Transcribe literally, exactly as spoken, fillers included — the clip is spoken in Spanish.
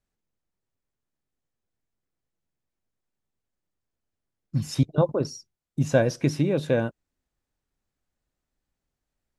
Y sí, no, pues, y sabes que sí, o sea,